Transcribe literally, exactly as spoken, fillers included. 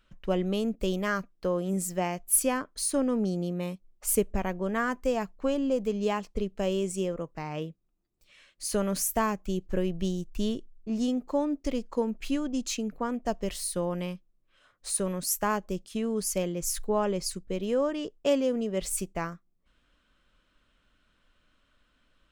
attualmente in atto in Svezia sono minime se paragonate a quelle degli altri paesi europei. Sono stati proibiti gli incontri con più di cinquanta persone. Sono state chiuse le scuole superiori e le università.